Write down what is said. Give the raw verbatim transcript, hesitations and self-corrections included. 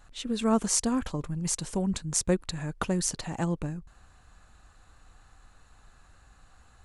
She was rather startled when Mister Thornton spoke to her close at her elbow.